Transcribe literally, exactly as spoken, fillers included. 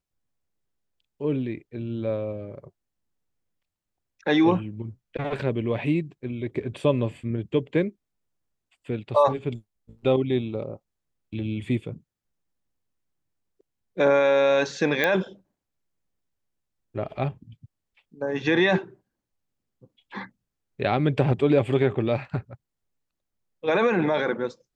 قول لي ال- ايوه. المنتخب الوحيد اللي ك- اتصنف من التوب عشرة في اه. التصنيف الدولي ل- للفيفا. آه، السنغال. لا. نيجيريا. يا عم انت هتقولي افريقيا كلها. غالبا المغرب يا اسطى.